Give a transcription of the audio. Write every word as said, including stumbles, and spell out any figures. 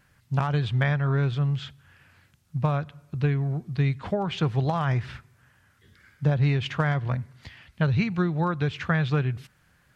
not his mannerisms, but the the course of life that he is traveling. Now, the Hebrew word that's translated